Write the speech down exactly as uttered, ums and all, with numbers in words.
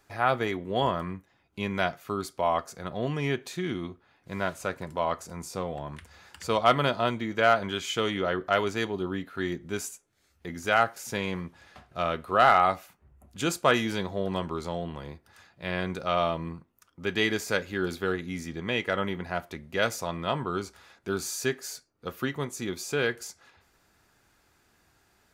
have a one in that first box and only a two in that second box, and so on. So I'm going to undo that and just show you I, I was able to recreate this exact same uh, graph just by using whole numbers only. And um, the data set here is very easy to make. I don't even have to guess on numbers. There's six, a frequency of six,